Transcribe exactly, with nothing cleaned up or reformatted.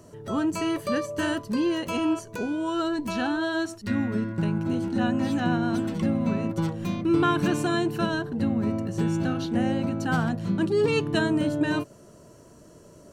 Und sie flüstert mir ins Ohr, just do it, denk nicht lange nach, do it. Mach es einfach, do it, es ist doch schnell getan und liegt dann nicht mehr